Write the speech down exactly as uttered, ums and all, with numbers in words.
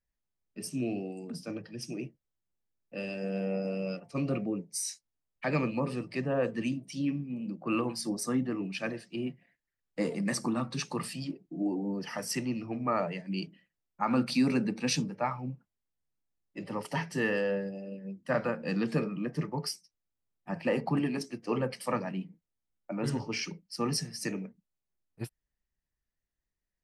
اسمه، استنى كان اسمه ايه؟ آه... ثاندر بولتس. حاجه من مارفل كده، دريم تيم كلهم سوسايدل ومش عارف ايه. آه، الناس كلها بتشكر فيه وحاسين ان هم يعني عمل كيور للدبريشن بتاعهم. انت لو فتحت آه، بتاع ده ليتر ليتر بوكس، هتلاقي كل الناس بتقول لك اتفرج عليه. انا لازم امم. اخشه، بس هو لسه في السينما.